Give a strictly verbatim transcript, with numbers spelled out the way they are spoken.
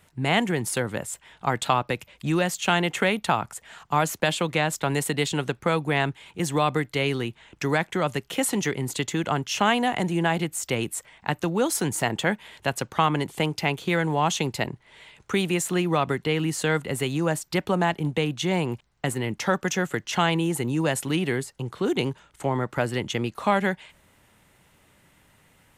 Mandarin service. Our topic, U S China trade talks. Our special guest on this edition of the program is Robert Daly, director of the Kissinger Institute on China and the United States at the Wilson Center. That's a prominent think tank here in Washington. Previously, Robert Daly served as a U S diplomat in Beijing, as an interpreter for Chinese and U S leaders, including former President Jimmy Carter